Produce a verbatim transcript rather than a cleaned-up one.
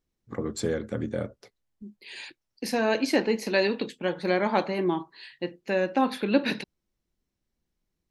produtseerida videot. Sa ise tõid selle jutuks praegu selle raha teema, et tahaks küll lõpetada